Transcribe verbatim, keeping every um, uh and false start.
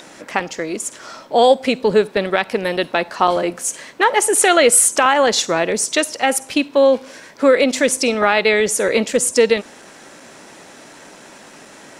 countries, all people who've been recommended by colleagues, not necessarily as stylish writers, just as people who are interesting writers or interested in